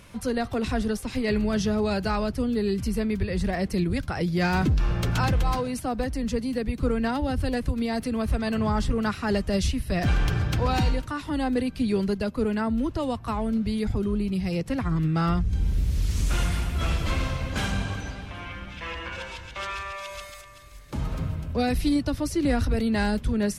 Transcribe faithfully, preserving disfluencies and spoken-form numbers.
انطلاق الحجر الصحي الموجه ودعوة للالتزام بالإجراءات الوقائية. أربع إصابات جديدة بكورونا وثلاثمائة وثمانية وعشرين حالة شفاء. ولقاح أمريكي ضد كورونا متوقع بحلول نهاية العام. وفي تفاصيل أخبارنا، تونس